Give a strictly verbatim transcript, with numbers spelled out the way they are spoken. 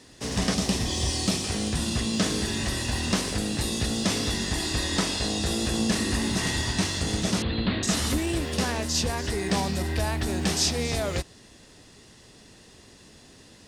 Green plaid jacket on the back of the chair.